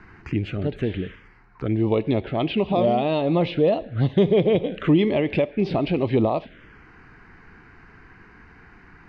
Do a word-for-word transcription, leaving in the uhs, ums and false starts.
Clean Sound. Tatsächlich. Dann, wir wollten ja Crunch noch haben. Ja, immer schwer. Cream, Eric Clapton, Sunshine of Your Love.